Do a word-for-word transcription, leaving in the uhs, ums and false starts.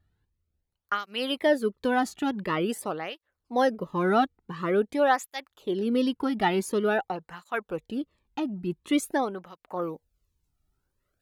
America যুক্তৰাষ্ট্ৰত গাড়ী চলাই মই ঘৰত ভাৰতীয় ৰাস্তাত খেলিমেলিকৈ গাড়ী চলোৱাৰ অভ্যাসৰ প্ৰতি এক বিতৃষ্ণা অনুভৱ কৰোঁ।